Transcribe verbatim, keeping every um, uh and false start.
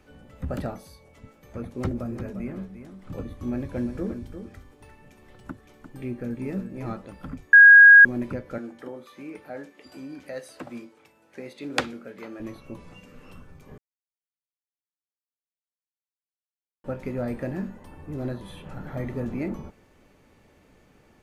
पचास, और इसको मैंने बंद कर दिया और इसको मैंने कंट्रोल डी कर दिया यहाँ तक। तो मैंने क्या control C alt E S V fest इन वैल्यू कर दिया मैंने इसको। ऊपर के जो आइकन है ये मैंने हाइड कर दिए।